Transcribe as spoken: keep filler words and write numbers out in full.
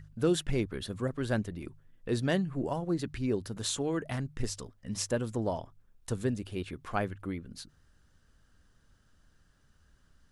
Those papers have represented you as men who always appeal to the sword and pistol instead of the law to vindicate your private grievance.